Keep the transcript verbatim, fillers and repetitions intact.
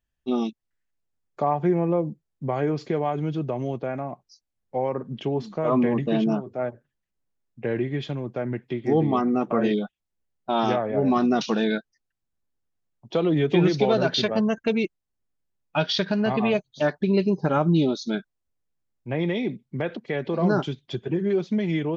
हाँ। काफी मतलब भाई उसकी आवाज में जो दम होता है ना, और जो उसका दम होता है डेडिकेशन ना, होता है, डेडिकेशन होता है मिट्टी के वो लिए मानना भाई। पड़ेगा। हाँ, या वो या या मानना पड़ेगा। चलो ये तो फिर हुई उसके बाद बॉर्डर की अक्षय बात। खन्ना का भी, अक्षय खन्ना हाँ की भी हाँ। एक्टिंग लेकिन खराब नहीं है उसमें, नहीं नहीं, मैं तो कह तो है रहा हूँ ना। जि, जितने भी उसमें हीरो